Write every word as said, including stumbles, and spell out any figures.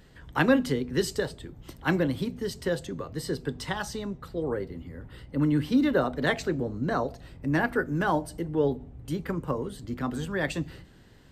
I'm going to take this test tube. I'm going to heat this test tube up. This is potassium chlorate in here. And when you heat it up, it actually will melt. And then after it melts, it will decompose, decomposition reaction.